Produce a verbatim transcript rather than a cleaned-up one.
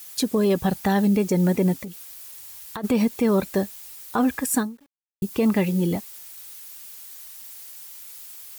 മരിച്ചുപോയ ഭർത്താവിൻ്റെ ജന്മദിനത്തിൽ അദ്ദേഹത്തെ ഓർത്ത് അവൾക്ക് സങ്കടം സഹിക്കാൻ കഴിഞ്ഞില്ല.